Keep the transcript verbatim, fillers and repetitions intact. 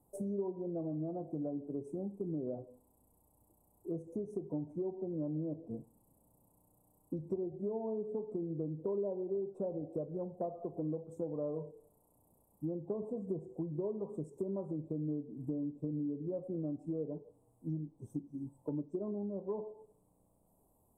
decir hoy en la mañana que la impresión que me da es que se confió Peña Nieto y creyó eso que inventó la derecha de que había un pacto con López Obrador, y entonces descuidó los esquemas de, ingenier de ingeniería financiera y, y, y cometieron un error.